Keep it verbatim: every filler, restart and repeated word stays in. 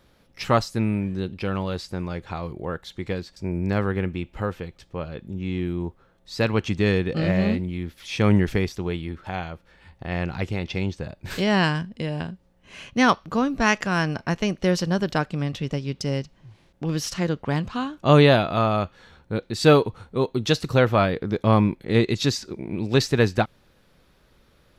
trust in the journalist and like how it works, because it's never going to be perfect, but you said what you did mm-hmm. and you've shown your face the way you have, and I can't change that. Yeah, yeah. Now, going back on, I think there's another documentary that you did. What was titled Grandpa? Oh, yeah. Uh, so just to clarify, um, it, it's just listed as doc-